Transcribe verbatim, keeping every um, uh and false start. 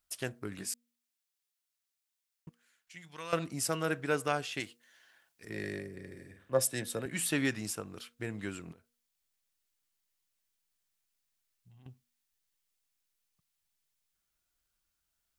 kent bölgesi. Çünkü buraların insanları biraz daha şey, eee, nasıl diyeyim sana, üst seviyede insanlar benim gözümde. Hı hı.